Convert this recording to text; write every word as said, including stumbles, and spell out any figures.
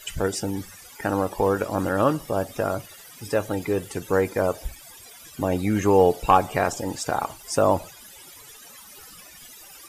each person kind of record on their own, but uh, it's definitely good to break up my usual podcasting style. So